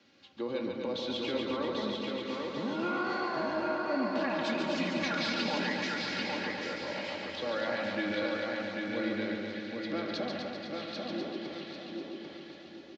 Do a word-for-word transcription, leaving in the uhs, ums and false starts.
Go ahead and bust this joke open. Back to the future. Sorry, I had to do that. I had to do that. What do you do? It's about time. It's about time.